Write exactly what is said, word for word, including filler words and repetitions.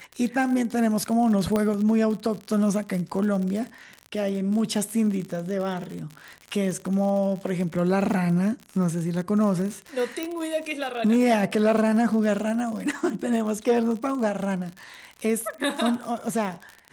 Y también tenemos como unos juegos muy autóctonos acá en Colombia, que hay en muchas tienditas de barrio, que es como, por ejemplo, la rana, no sé si la conoces. No tengo idea qué es la rana. Ni idea qué es la rana, jugar rana, bueno, tenemos que vernos para jugar rana. Es, on, o, o sea,